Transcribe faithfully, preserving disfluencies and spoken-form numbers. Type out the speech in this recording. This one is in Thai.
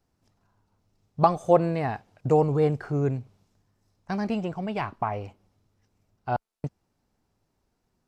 บางคนเนี่ยโดนเวรคืนทั้งๆที่จริงๆเขาไม่อยากไป